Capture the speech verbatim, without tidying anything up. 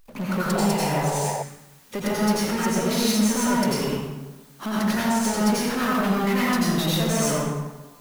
Cortez, the Delta Preservation Society, Hard Class Delta Power and Countermeasure Vessel.